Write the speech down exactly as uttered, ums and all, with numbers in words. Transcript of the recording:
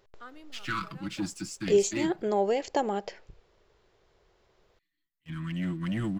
Песня «Новый автомат».